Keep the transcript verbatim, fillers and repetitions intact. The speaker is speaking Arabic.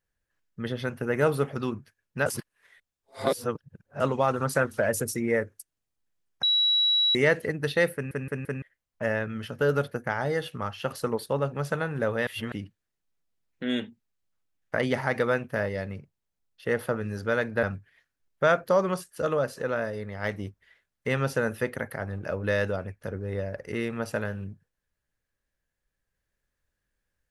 مش عشان تتجاوزوا الحدود، لا. بس قالوا بعض مثلا في اساسيات، اساسيات انت شايف ان إن- إن- إن- آه، مش هتقدر تتعايش مع الشخص اللي قصادك مثلا لو هي مش فيه. امم. فاي حاجه بقى انت يعني شايفها بالنسبه لك ده، فبتقعدوا مثلا تسالوا اسئله يعني عادي. ايه مثلا فكرك عن الاولاد وعن التربيه؟ ايه مثلا